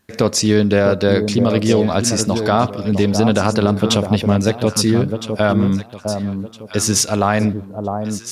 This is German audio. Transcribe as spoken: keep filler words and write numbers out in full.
Sektorzielen der, der Klimaregierung, als sie es noch gab. In dem Sinne, da hatte Landwirtschaft nicht mal ein Sektorziel. Ähm, es ist allein